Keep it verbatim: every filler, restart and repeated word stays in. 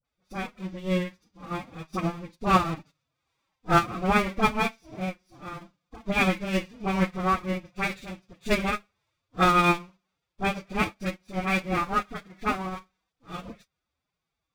that can be used by uh, someone who's blind. Uh, and the way we've done this is um, the L E Ds, when we provide the indications to tuner, um, those are connected to an A D R microcontroller, uh, which